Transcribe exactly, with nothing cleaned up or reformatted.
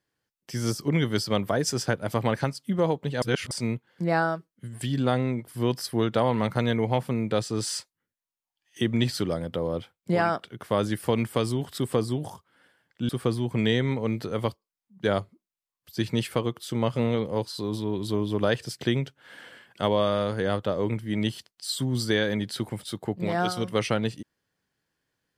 dieses Ungewisse, man weiß es halt einfach, man kann es überhaupt nicht abschätzen, ja. Wie lang wird es wohl dauern. Man kann ja nur hoffen, dass es eben nicht so lange dauert. Ja. Und quasi von Versuch zu Versuch zu Versuch nehmen und einfach, ja, sich nicht verrückt zu machen, auch so, so, so, so leicht es klingt. Aber ja, da irgendwie nicht zu sehr in die Zukunft zu gucken. Ja. Und es wird wahrscheinlich